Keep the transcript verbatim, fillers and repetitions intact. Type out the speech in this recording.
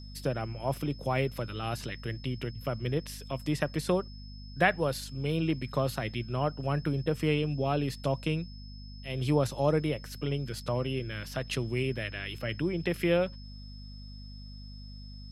that I'm awfully quiet for the last like twenty, twenty-five minutes of this episode. That was mainly because I did not want to interfere him while he's talking, and he was already explaining the story in a, such a way that uh, if I do interfere,